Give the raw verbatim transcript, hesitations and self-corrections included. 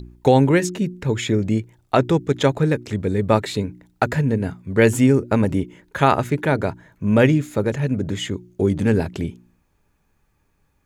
ꯀꯪꯒ꯭ꯔꯦꯁꯀꯤ ꯊꯧꯁꯤꯜꯗꯤ ꯑꯇꯣꯞꯄ ꯆꯥꯎꯈꯠꯂꯛꯂꯤꯕ ꯂꯩꯕꯥꯛꯁꯤꯡ, ꯑꯈꯟꯅꯅ ꯕ꯭ꯔꯥꯖꯤꯜ ꯑꯃꯗꯤ ꯈꯥ ꯑꯐ꯭ꯔꯤꯀꯥꯒ ꯃꯔꯤ ꯐꯒꯠꯍꯟꯕꯗꯨꯁꯨ ꯑꯣꯏꯗꯨꯅ ꯂꯥꯛꯂꯤ꯫